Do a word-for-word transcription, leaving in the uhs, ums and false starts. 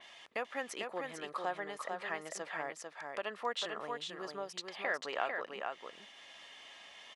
No prince equaled no prince him in cleverness and, cleverness and kindness, and of, kindness heart, of heart, but unfortunately, but unfortunately he was most he was terribly, most terribly ugly. ugly.